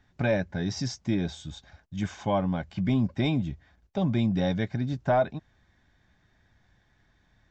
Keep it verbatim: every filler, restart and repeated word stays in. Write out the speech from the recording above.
interpreta esses textos de forma que bem entende, também deve acreditar em